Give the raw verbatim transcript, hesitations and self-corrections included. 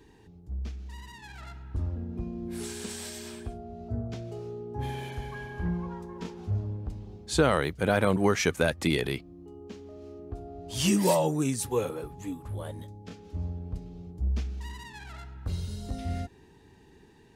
Sorry, but I don't worship that deity. You always were a rude one.